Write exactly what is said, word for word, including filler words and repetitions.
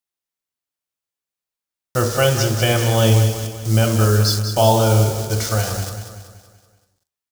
Her friends and family members followed the trend.